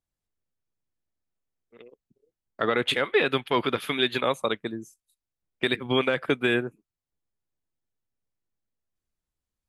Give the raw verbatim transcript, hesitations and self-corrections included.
Agora eu tinha medo um pouco da família dinossauro, aqueles, aquele boneco dele.